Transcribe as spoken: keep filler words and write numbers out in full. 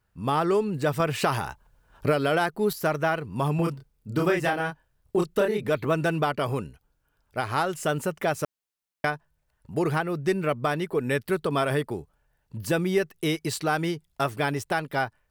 मालोम जफर शाह र लडाकु सरदार महमुद दुवैजना उत्तरी गठबन्धनबाट हुन् र हाल संसदका सदस्य बुर्हानुद्दिन रब्बानीको नेतृत्वमा रहेको जमियत ए इस्लामी अफगानिस्तानका